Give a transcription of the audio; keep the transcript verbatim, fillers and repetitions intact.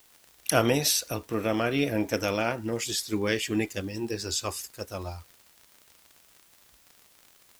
A més, el programari en català no es distribueix únicament des de Softcatalà.